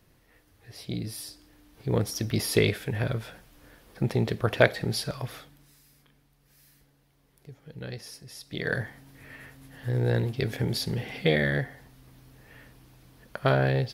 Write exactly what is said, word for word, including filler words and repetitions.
because he's he wants to be safe and have something to protect himself. Give him a nice spear, and then give him some hair, eyes.